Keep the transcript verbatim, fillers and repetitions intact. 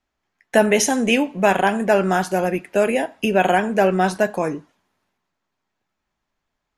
També se'n diu barranc del Mas de la Victòria i barranc del Mas de Coll.